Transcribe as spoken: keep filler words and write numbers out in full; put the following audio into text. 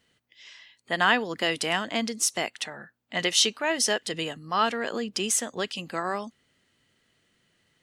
Then I will go down and inspect her, and if she grows up to be a moderately decent looking girl